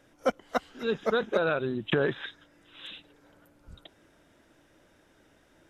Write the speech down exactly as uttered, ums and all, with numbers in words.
Didn't expect that out of you, Chase.